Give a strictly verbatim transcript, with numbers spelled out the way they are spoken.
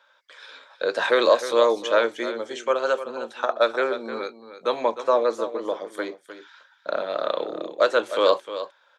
تحرير الأسرى ومش عارف إيه، ما فيش ولا هدف منهم اتحقق غير إن دمّر قطاع غزة كلّه حرفيًا، آآ وقتل في